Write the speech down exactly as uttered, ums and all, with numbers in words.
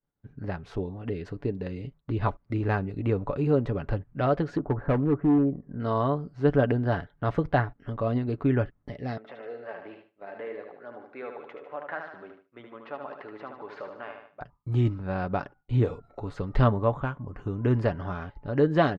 giảm xuống để số tiền đấy đi học, đi làm những cái điều có ích hơn cho bản thân. Đó, thực sự cuộc sống nhiều khi nó rất là đơn giản, nó phức tạp, nó có những cái quy luật. Hãy làm cho nó đơn giản đi. Và đây là cũng là mục tiêu của chuỗi podcast của mình. Mình muốn cho mọi thứ trong cuộc sống này bạn nhìn và bạn hiểu cuộc sống theo một góc khác, một hướng đơn giản hóa. Nó đơn giản